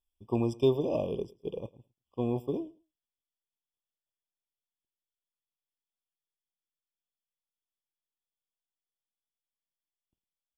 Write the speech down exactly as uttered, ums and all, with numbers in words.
¿Cómo es que fue? A ver, espera. ¿Cómo fue?